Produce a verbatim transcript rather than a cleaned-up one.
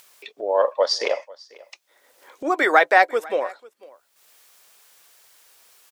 or, or sale. We'll be right back with more.